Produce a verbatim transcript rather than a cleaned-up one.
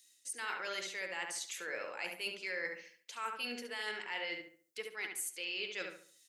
just not really sure that's true. I think you're talking to them at a different stage of